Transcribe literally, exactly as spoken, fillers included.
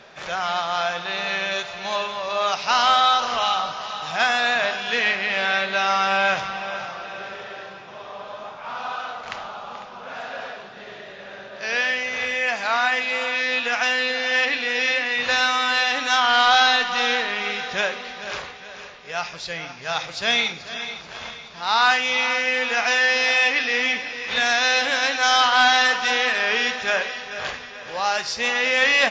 ثالث محرم هالليلة اي هاي العليلة ناديتك يا حسين يا حسين هاي العليلة ناديتك واسيها